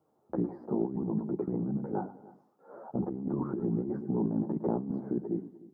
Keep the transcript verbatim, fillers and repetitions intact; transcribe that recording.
dich so in uns bequemen Platz, an dem du für den nächsten Moment ganz für dich